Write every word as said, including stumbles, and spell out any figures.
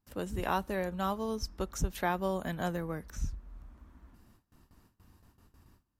was the author of novels, books of travel, and other works.